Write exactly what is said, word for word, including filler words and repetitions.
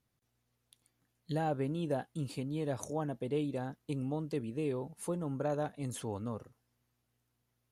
La avenida Ingeniera Juana Pereyra en Montevideo fue nombrada en su honor.